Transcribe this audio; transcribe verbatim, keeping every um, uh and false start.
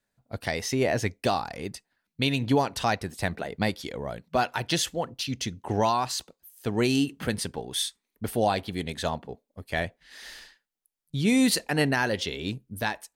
Okay, see it as a guide, meaning you aren't tied to the template, make it your own. But I just want you to grasp three principles before I give you an example, okay? Use an analogy that